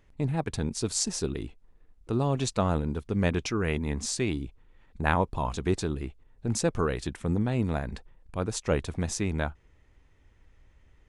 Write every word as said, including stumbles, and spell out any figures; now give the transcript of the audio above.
inhabitants of Sicily, the largest island of the Mediterranean Sea, now a part of Italy and separated from the mainland by the Strait of Messina.